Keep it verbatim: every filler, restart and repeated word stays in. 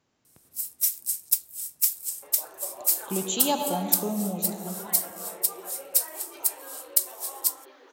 включи японскую музыку